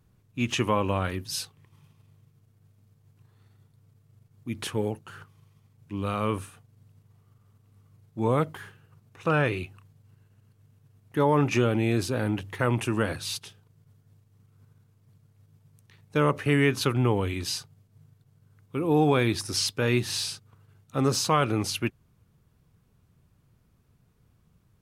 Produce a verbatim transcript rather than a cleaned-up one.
each of our lives. We talk, love, work, play, go on journeys and come to rest. There are periods of noise, but always the space and the silence which